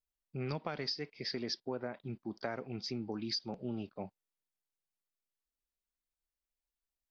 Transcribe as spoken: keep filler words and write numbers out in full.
No parece que se les pueda imputar un simbolismo único.